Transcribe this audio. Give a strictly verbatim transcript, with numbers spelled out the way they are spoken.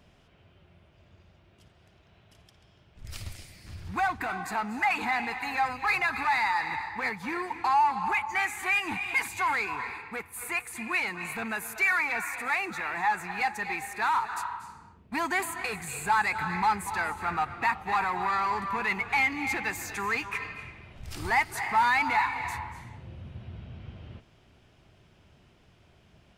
Welcome to Mayhem at the Arena Grand, where you are witnessing history! With six wins, the mysterious stranger has yet to be stopped. Will this exotic monster from a backwater world put an end to the streak? Let's find out!